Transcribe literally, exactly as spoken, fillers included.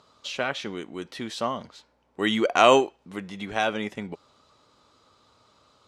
traction with, with two songs. Were you out? Or did you have anything?